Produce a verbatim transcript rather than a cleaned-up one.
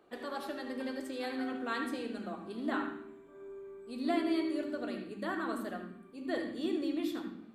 അടുത്ത വർഷം എന്തെങ്കിലുമൊക്കെ ചെയ്യാൻ നിങ്ങൾ പ്ലാൻ ചെയ്യുന്നുണ്ടോ? ഇല്ല ഇല്ല എന്ന് ഞാൻ തീർത്ത് പറയും. ഇതാണ് അവസരം. ഇത് ഈ നിമിഷം